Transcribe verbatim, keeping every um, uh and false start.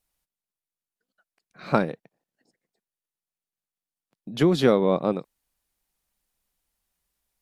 はい。ジョージアは、あの、